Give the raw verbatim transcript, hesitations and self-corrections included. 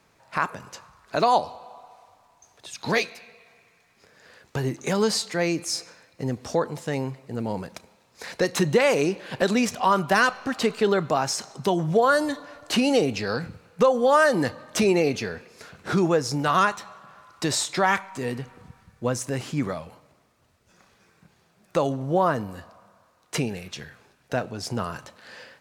happened at all, which is great. But it illustrates an important thing in the moment. That today, at least on that particular bus, the one teenager, the one teenager who was not distracted was the hero. The one teenager that was not